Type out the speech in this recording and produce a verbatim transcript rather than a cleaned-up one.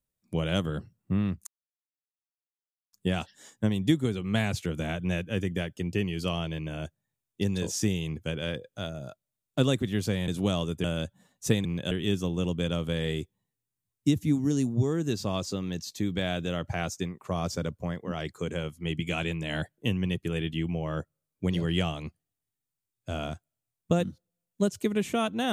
whatever. Hmm. Yeah. I mean, Dooku is a master of that. And that I think that continues on in, uh, in this oh. scene. But uh, uh, I like what you're saying as well, that they're uh, saying there is a little bit of a, if you really were this awesome, it's too bad that our paths didn't cross at a point where I could have maybe got in there and manipulated you more when you were young. Uh, but mm. let's give it a shot now.